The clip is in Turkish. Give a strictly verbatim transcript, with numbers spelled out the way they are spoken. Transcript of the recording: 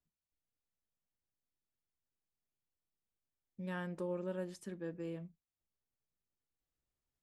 Yani doğrular acıtır bebeğim.